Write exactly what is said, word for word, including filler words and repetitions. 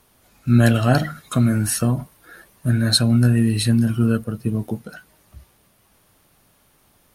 Melgar comenzó en la segunda división del Club Deportivo Cúper.